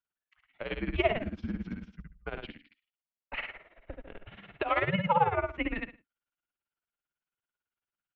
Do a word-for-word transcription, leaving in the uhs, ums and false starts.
Yes, it's, it's, it's magic. The only time I've seen it